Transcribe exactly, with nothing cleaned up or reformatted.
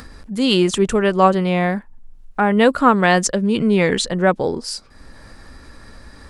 "These," retorted Laudonnière, "are no comrades of mutineers and rebels."